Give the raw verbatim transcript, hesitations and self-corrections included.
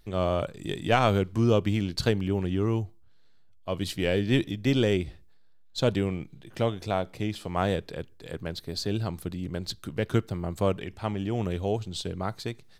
og jeg har hørt bud op i hele tre millioner euro, og hvis vi er i det, i det lag, så er det jo en klokkeklar case for mig, at, at, at man skal sælge ham, fordi man, hvad købte man for et, et par millioner i Horsens uh, max, ikke?